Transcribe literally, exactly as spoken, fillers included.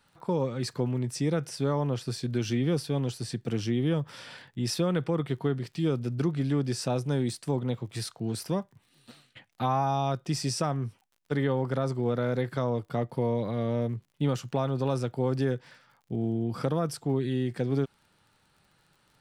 Kako iskomunicirati sve ono što si doživio, sve ono što si preživio i sve one poruke koje bih htio da drugi ljudi saznaju iz tvog nekog iskustva. A ti si sam prije ovog razgovora rekao kako uh, imaš u planu dolazak ovdje u Hrvatsku i kad bude